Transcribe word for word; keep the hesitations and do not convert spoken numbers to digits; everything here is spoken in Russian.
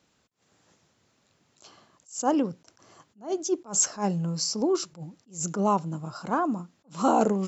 салют найди пасхальную службу из главного храма вооруженных